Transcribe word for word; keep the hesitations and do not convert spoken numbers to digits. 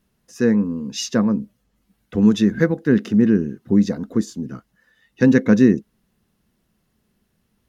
시장은 도무지 회복될 기미를 보이지 않고 있습니다. 현재까지